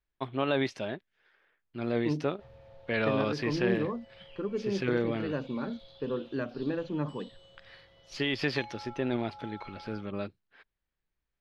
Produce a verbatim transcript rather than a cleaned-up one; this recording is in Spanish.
No, no la he visto, ¿eh? No la he Mm, visto, Te la pero sí se, recomiendo. Creo que sí tiene se ve tres bueno. entregas más, pero la primera es una joya. Sí, sí es cierto, sí tiene más películas, es verdad.